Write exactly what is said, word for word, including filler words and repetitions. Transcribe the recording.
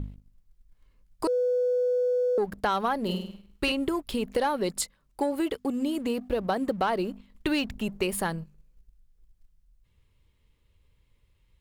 ਕੁਝ ਉਪਭੋਗਤਾਵਾਂ ਨੇ ਪੇਂਡੂ ਖੇਤਰਾਂ ਵਿੱਚ ਕੋਵਿਡ ਉੱਨੀ ਦੇ ਪ੍ਰਬੰਧ ਬਾਰੇ ਟਵੀਟ ਕੀਤੇ ਸਨ।